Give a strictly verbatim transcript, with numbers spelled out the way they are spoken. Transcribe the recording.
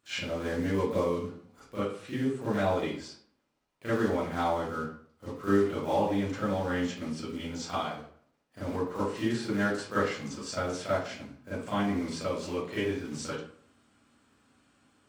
show their new abode with but few formalities. Everyone, however, approved of all the internal arrangements of Nina's hive, and were profuse in their expressions of satisfaction at finding themselves located in such